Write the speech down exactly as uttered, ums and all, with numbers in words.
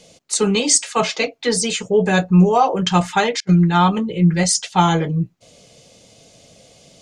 Zunächst versteckte sich Robert Mohr unter falschem Namen in Westfalen.